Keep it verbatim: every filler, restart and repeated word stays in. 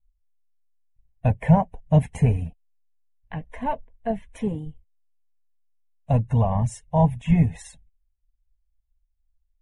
A cup of tea. A cup of tea. A glass of juice.